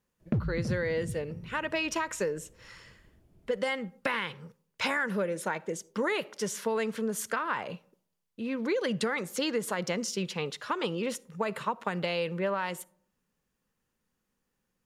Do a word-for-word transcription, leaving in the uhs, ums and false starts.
Cruiser is and How to Pay Your Taxes. But then, bang, parenthood is like this brick just falling from the sky. You really don't see this identity change coming. You just wake up one day and realize,